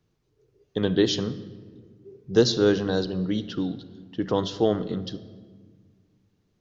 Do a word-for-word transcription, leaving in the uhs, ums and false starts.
In addition, this version has been retooled to transform into